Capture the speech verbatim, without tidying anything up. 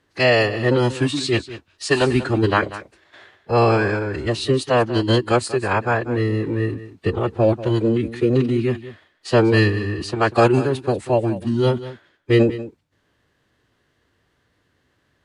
skal have noget fødselshjælp, selvom vi er kommet langt. Og øh, jeg synes, der er blevet lavet et godt stykke arbejde med, med den rapport, der hedder Den Nye Kvindeliga, som, øh, som var et godt udgangspunkt for at rykke videre. Men